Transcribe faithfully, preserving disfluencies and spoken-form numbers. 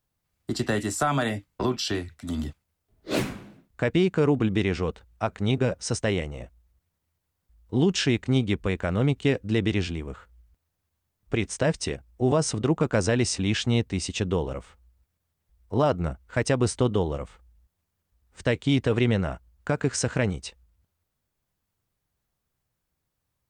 и читайте самые лучшие книги. Копейка рубль бережет, а книга – состояние. Лучшие книги по экономике для бережливых. Представьте, у вас вдруг оказались лишние тысяча долларов. Ладно, хотя бы сто долларов. В такие-то времена, как их сохранить?